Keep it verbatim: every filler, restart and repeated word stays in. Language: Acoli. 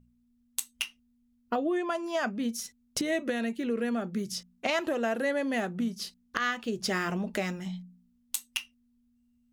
Awobi ma nyie abic tye bene ki lureme abic ento lareme me abic a ki i caro mukene.